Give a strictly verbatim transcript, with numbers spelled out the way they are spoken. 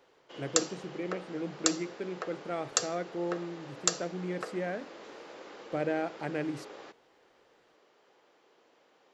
La Corte Suprema generó un proyecto en el cual trabajaba con distintas universidades para analizar